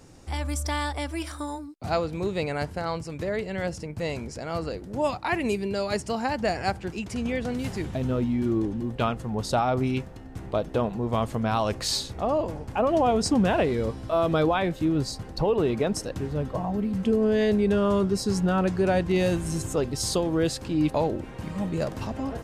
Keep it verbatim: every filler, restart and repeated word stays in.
Every style, every home. I was moving and I found some very interesting things and I was like, whoa, I didn't even know I still had that after eighteen years on YouTube. I know you moved on from Wasabi, but don't move on from Alex. Oh, I don't know why I was so mad at you. Uh, my wife, she was totally against it. She was like, oh, what are you doing? You know, this is not a good idea. This is like, it's so risky. Oh, you gonna be a papa?